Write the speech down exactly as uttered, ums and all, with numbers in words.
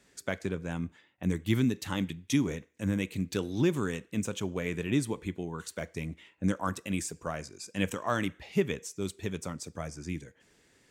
expected of them, and they're given the time to do it, and then they can deliver it in such a way that it is what people were expecting, and there aren't any surprises. And if there are any pivots, those pivots aren't surprises either.